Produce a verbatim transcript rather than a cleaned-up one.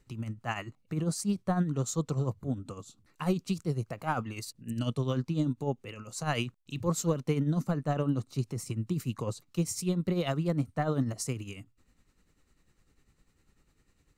sentimental, pero sí están los otros dos puntos. Hay chistes destacables, no todo el tiempo, pero los hay, y por suerte no faltaron los chistes científicos, que siempre habían estado en la serie.